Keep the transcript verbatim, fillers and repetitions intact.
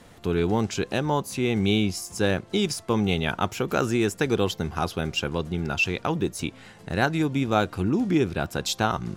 który łączy emocje, miejsce i wspomnienia, a przy okazji jest tegorocznym hasłem przewodnim naszej audycji. Radio Biwak, lubię wracać tam.